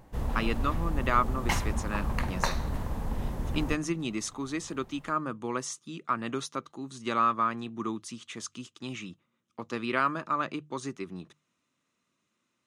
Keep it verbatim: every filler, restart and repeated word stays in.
a jednoho nedávno vysvěceného kněze. V intenzivní diskuzi se dotýkáme bolestí a nedostatků vzdělávání budoucích českých kněží. Otevíráme ale i pozitivní.